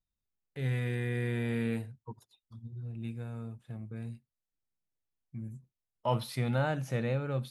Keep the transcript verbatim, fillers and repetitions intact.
Eh, opción A, Liga, opción B. Mm, Opción A, el cerebro.